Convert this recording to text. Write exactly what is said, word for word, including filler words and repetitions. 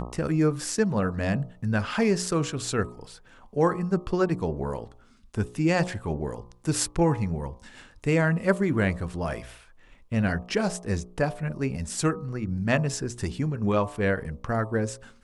tell you of similar men in the highest social circles, or in the political world, the theatrical world, the sporting world. They are in every rank of life, and are just as definitely and certainly menaces to human welfare and progress